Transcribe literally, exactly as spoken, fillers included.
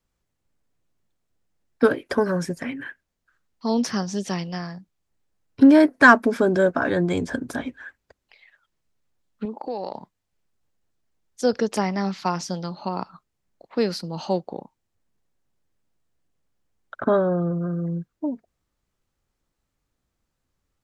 对，通常是灾难，通常是灾难。应该大部分都会把它认定成灾难。如果这个灾难发生的话，会有什么后果？嗯，